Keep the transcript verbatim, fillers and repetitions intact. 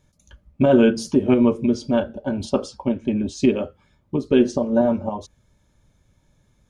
Mallards, the home of Miss Mapp and subsequently Lucia, was based on Lamb House.